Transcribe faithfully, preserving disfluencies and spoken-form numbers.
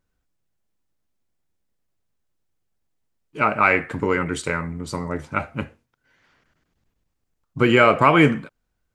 I, I completely understand something like that. But yeah, probably